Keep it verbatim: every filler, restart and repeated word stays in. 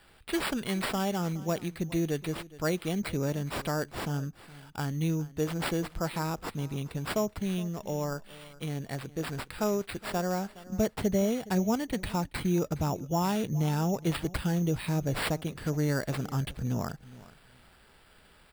just some insight on what you could do to just break into it and start some uh, new businesses, perhaps, maybe in consulting or in as a business coach, et cetera. But today, I wanted to talk to you about why now is the time to have a second career as an entrepreneur.